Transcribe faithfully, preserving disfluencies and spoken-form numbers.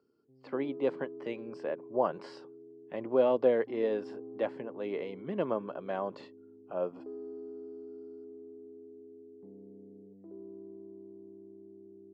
three different things at once. And while there is definitely a minimum amount of